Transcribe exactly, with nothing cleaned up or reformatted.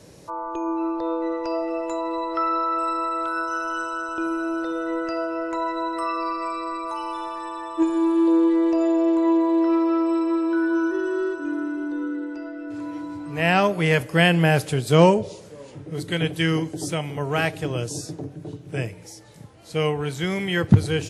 Now we have Grandmaster Zoe, who's going to do some miraculous things. So resume your position.